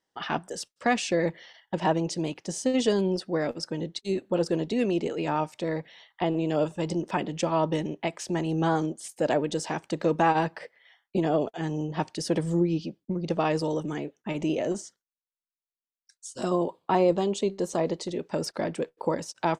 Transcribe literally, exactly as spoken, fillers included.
have this pressure of having to make decisions where I was going to do what I was going to do immediately after. And, you know, if I didn't find a job in X many months, that I would just have to go back, you know, and have to sort of re redevise all of my ideas. So I eventually decided to do a postgraduate course after